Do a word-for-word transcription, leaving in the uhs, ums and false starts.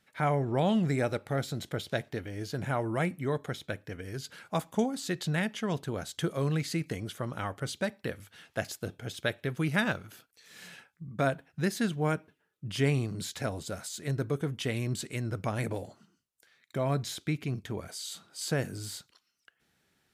How wrong the other person's perspective is and how right your perspective is, of course it's natural to us to only see things from our perspective. That's the perspective we have. But this is what James tells us in the book of James in the Bible. God speaking to us says,